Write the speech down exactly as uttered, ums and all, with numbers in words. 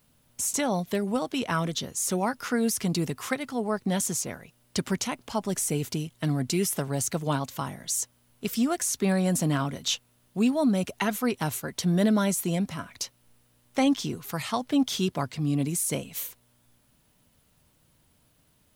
Still, there will be outages, so our crews can do the critical work necessary to protect public safety and reduce the risk of wildfires. If you experience an outage, we will make every effort to minimize the impact. Thank you for helping keep our communities safe.